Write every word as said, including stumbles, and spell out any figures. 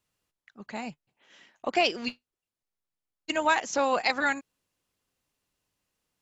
Okay. Okay. We, you know what? So everyone